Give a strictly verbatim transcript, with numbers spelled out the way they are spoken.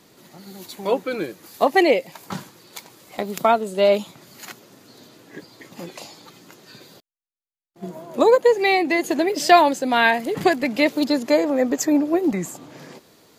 Open it. Open it. Happy Father's Day. Okay. Look what this man did to, let me show him, Samaya. He put the gift we just gave him in between the windows.